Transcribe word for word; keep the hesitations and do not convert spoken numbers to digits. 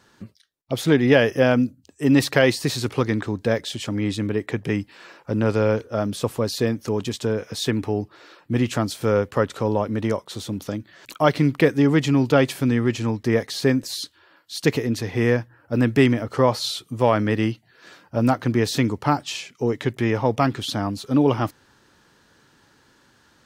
Absolutely, yeah. Um, in this case, this is a plugin called Dex, which I'm using, but it could be another um, software synth or just a, a simple MIDI transfer protocol like MIDIOX or something. I can get the original data from the original D X synths, stick it into here, and then beam it across via MIDI. And that can be a single patch, or it could be a whole bank of sounds. And all I have